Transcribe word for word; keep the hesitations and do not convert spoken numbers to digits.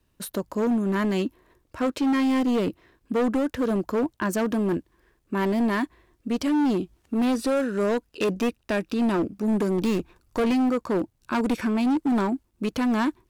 खस्थ'खौ नुनानै फावथिनायारियै बौद्ध धोरोमखौ आजावदोंमोन, मानोना बिथांनि मेजर रक एडिक्ट थार्टिनआव बुंदों दि कलिंगखौ आवग्रिखांनायनि उनाव बिथाङा